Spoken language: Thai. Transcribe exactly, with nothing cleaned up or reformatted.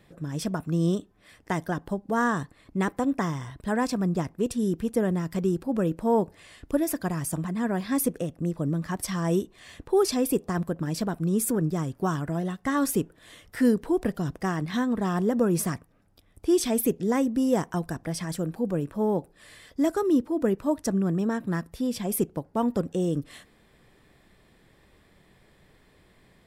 กฎหมายฉบับนี้แต่กลับพบว่านับตั้งแต่พระราชบัญญัติวิธีพิจารณาคดีผู้บริโภคพุทธศักราชสองพันห้าร้อยห้าสิบเอ็ดมีผลบังคับใช้ผู้ใช้สิทธิตามกฎหมายฉบับนี้ส่วนใหญ่กว่าร้อยละเก้าสิบคือผู้ประกอบการห้างร้านและบริษัทที่ใช้สิทธิ์ไล่เบี้ยเอากับประชาชนผู้บริโภคแล้วก็มีผู้บริโภคจำนวนไม่มากนักที่ใช้สิทธิ์ปกป้องตนเอง